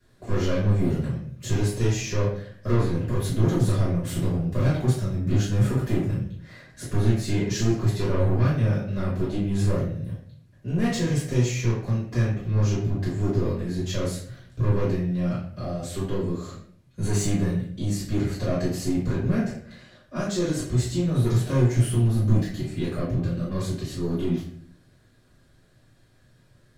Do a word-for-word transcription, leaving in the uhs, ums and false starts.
вважаємо вірним, через те, що розгляд процедури в загальному судовому порядку стане більш неефективним з позиції швидкості реагування на подібні звернення. Не через те, що контент може бути видалений за час проведення а, судових засідань і спір втратить свій предмет, а через постійно зростаючу суму збитків, яка буде наноситись володільцю.